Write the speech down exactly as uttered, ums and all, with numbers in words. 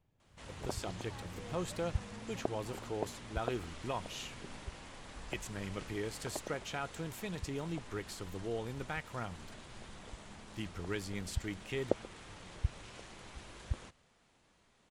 the subject of the poster, which was of course La Revue Blanche. Its name appears to stretch out to infinity on the bricks of the wall in the background. The Parisian street kid